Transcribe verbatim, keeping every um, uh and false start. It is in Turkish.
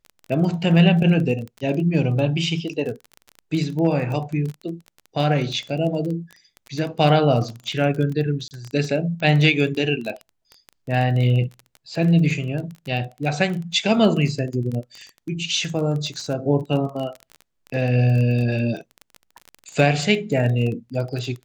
Ya muhtemelen ben öderim. Ya bilmiyorum, ben bir şekilde derim. Biz bu ay hapı yuttuk. Parayı çıkaramadık. Bize para lazım. Kira gönderir misiniz desem bence gönderirler. Yani sen ne düşünüyorsun? Yani ya sen çıkamaz mıyız sence buna? Üç kişi falan çıksak ortalama eee versek yani yaklaşık